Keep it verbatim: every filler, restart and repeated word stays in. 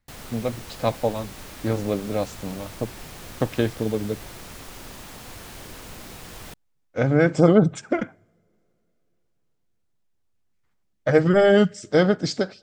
Bunda bir kitap falan yazılabilir aslında. Çok, çok keyifli olabilir. Evet, evet. Evet, evet işte